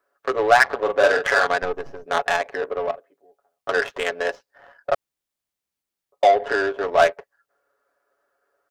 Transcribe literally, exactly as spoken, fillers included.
for the lack of a better term, I know this is not accurate, but a lot of people will understand this, uh, alters or like